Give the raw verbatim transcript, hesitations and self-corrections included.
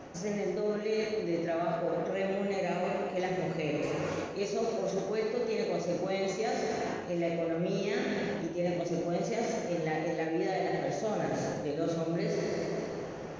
hacen el doble de trabajo remunerado que las mujeres. Eso, por supuesto, tiene consecuencias en la economía y tiene consecuencias en la, en la vida de las personas, de los hombres